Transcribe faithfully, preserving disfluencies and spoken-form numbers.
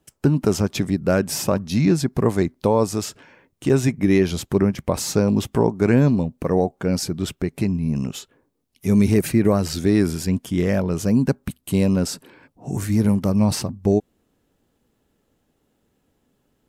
tantas atividades sadias e proveitosas que as igrejas por onde passamos programam para o alcance dos pequeninos. Eu me refiro às vezes em que elas, ainda pequenas, ouviram da nossa boca